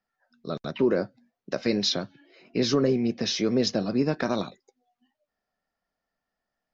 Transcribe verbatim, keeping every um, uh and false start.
La natura, defensa, és una imitació més de la vida que de l'art.